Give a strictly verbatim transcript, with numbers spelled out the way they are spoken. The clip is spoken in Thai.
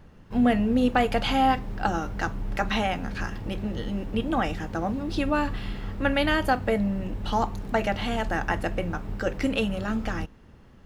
เหมือนมีไปกระแทกเอ่อกับกำแพงอะค่ะนิดนิดหน่อยค่ะแต่ว่าคิดว่ามันไม่น่าจะเป็นเพราะไปกระแทกแต่อาจจะเป็นแบบเกิดขึ้นเองในร่างกาย